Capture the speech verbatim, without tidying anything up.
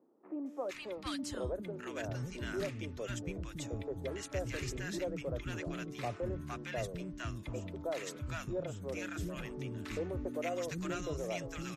Pimpocho. Pimpocho. Roberto Encina. Roberto Encina. Pinturas Pimpocho. Especialistas en pintura decorativa. Papeles pintados. Estucados. Tierras florentinas. Hemos decorado cientos de